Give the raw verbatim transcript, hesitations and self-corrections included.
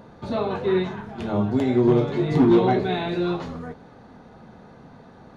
So, okay. You know, we ain't gonna get too right. No matter.